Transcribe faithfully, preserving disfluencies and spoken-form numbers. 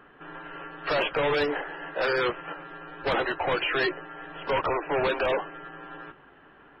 Fresh building, area of one hundred Court Street, smoke coming from a window.